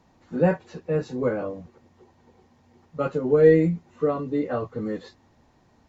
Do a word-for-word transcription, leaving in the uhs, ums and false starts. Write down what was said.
leapt as well, but away from the alchemist.